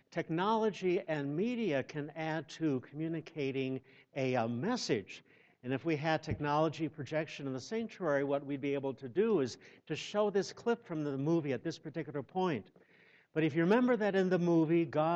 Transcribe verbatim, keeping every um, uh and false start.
technology and media can add to communicating a, a message. And if we had technology projection in the sanctuary, what we'd be able to do is to show this clip from the movie at this particular point. But if you remember that in the movie, God